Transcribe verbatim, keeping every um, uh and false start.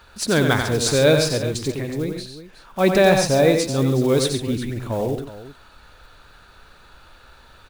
It's no matter, sir, said Mister Kenwigs. I dare say it's none the worse for keeping cold.